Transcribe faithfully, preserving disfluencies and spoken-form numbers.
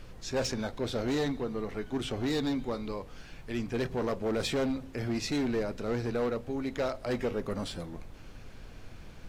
se hacen las cosas bien, cuando los recursos vienen, cuando el interés por la población es visible a través de la obra pública, hay que reconocerlo.